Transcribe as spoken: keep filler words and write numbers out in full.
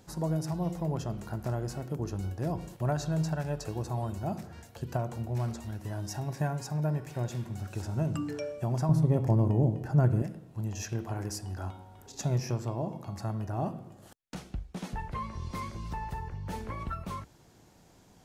박스버겐 삼월 프로모션 간단하게 살펴보셨는데요. 원하시는 차량의 재고 상황이나 기타 궁금한 점에 대한 상세한 상담이 필요하신 분들께서는 영상 속의 번호로 편하게 문의 주시길 바라겠습니다. 시청해 주셔서 감사합니다.